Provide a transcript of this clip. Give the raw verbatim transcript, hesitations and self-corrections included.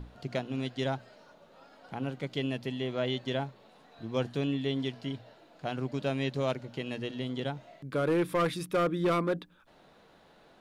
kan dhume jira kan harka kennatillee baay'ee jira dubartoonni illee jirti kan rukutamee too harka kennatillee jira garee faashistaa Abiy Ahmed